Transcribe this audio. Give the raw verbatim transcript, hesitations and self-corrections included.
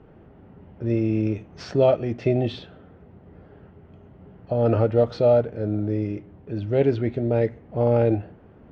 the slightly tinged iron hydroxide and the as red as we can make iron